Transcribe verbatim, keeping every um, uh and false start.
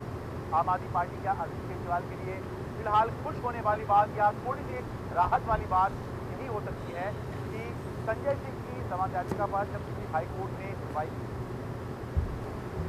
आम आदमी पार्टी के अरविंद केजरीवाल के लिए फिलहाल खुश होने वाली बात या थोड़ी सी राहत वाली बात यही हो सकती है कि संजय सिंह की जमानत याचिका पर जब दिल्ली हाईकोर्ट ने सुनवाई की